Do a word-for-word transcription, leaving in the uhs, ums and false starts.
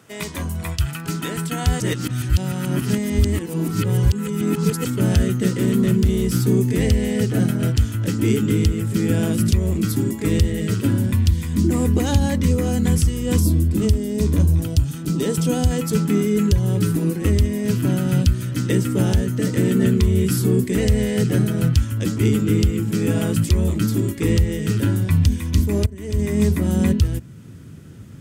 Fight the enemies together. I believe we are strong together. Nobody wanna see us together. Let's try to be in love forever. Let's fight the enemies together. I believe we are strong together. Forever.